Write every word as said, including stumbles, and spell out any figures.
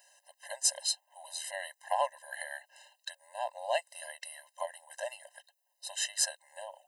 The princess, who was very proud of her hair, did not like the idea of parting with any of it, so she said no.